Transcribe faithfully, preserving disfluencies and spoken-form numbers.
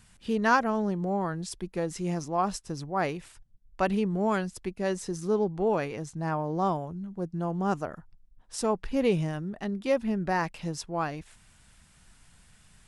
He not only mourns because he has lost his wife, but he mourns because his little boy is now alone with no mother. So pity him and give him back his wife.